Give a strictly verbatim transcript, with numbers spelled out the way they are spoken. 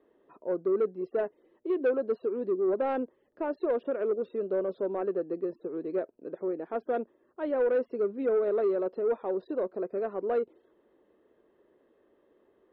oo dowladdiisa iyo dowladda sacuudigu wadaan kaasi oo sharci lagu siin doono soomaalida degan sacuudiga. madaxweyne xasan ayaa waraysiga v o a la yeelatay waxa uu sidoo kale kaga hadlay